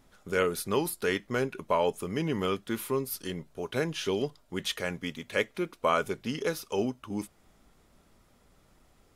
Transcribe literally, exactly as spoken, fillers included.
There is no statement about the minimal difference in potential which can be detected by the D S O two.